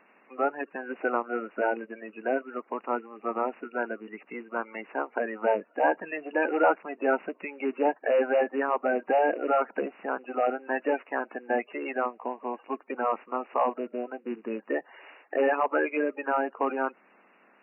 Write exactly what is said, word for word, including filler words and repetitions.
Ben hepinizi selamlıyoruz değerli dinleyiciler. Bir röportajımızda daha sizlerle birlikteyiz. Ben Meysen Feriver. Değerli dinleyiciler, Irak medyası dün gece e, verdiği haberde Irak'ta isyancıların Necef kentindeki İran konsolosluk binasına saldırdığını bildirdi. E, habere göre binayı koruyan